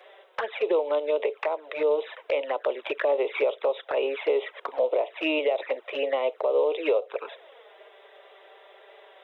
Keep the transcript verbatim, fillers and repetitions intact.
Ha sido un año de cambios en la política de ciertos países como Brasil, Argentina, Ecuador y otros.